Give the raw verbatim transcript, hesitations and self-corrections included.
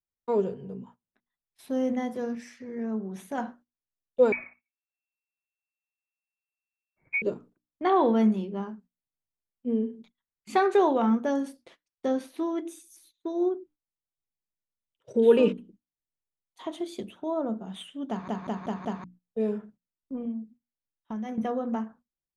要人的嘛。所以那就是五色。对的。那我问你一个，嗯，商纣王的的苏苏苏，狐狸。他这写错了吧？苏达达达达。对啊。嗯，好，那你再问吧。